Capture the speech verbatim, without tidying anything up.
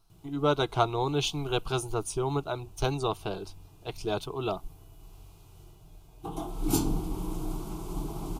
gegenüber der kanonischen Repräsentation mit einem Tensorfeld, erklärte Uller.